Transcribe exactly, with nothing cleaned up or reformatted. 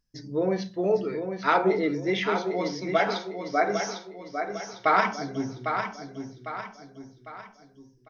vão expondo, vão expondo abre, eles deixam abre, exposto eles em vários, vários, várias, várias, várias partes do partes do partes do partes do